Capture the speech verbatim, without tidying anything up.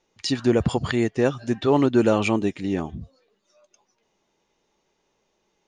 adoptif de la propriétaire détourne de l'argent des clients.